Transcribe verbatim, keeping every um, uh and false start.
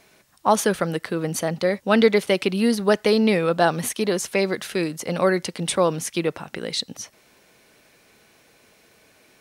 also from the Kuvin Center, wondered if they could use what they knew about mosquitoes' favorite foods in order to control mosquito populations.